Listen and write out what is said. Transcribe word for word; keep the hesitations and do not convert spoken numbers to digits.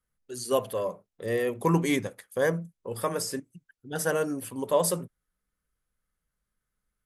بالظبط اه آه، كله بايدك فاهم، وخمس سنين مثلا في المتوسط.